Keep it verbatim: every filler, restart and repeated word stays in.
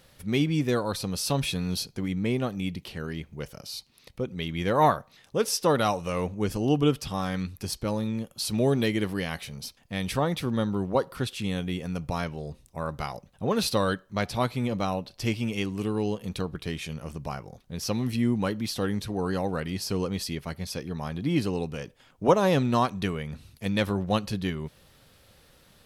maybe there are some assumptions that we may not need to carry with us. But maybe there are. Let's start out, though, with a little bit of time dispelling some more negative reactions and trying to remember what Christianity and the Bible are about. I want to start by talking about taking a literal interpretation of the Bible. And some of you might be starting to worry already, so let me see if I can set your mind at ease a little bit. What I am not doing and never want to do